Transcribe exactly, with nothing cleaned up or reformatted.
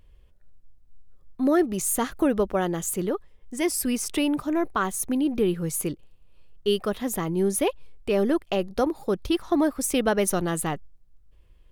মই বিশ্বাস কৰিব পৰা নাছিলো যে চুইছ ট্ৰেইনখনৰ পাঁচ মিনিট দেৰি হৈছিল, এই কথা জানিও যে তেওঁলোক একদম সঠিক সময়সূচীৰ বাবে জনাজাত।